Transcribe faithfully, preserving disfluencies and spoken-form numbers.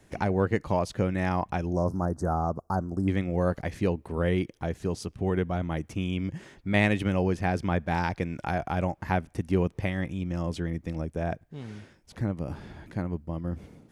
I work at Costco now. I love my job. I'm leaving work. I feel great. I feel supported by my team. Management always has my back, and I, I don't have to deal with parent emails or anything like that. Hmm. It's kind of a kind of a bummer.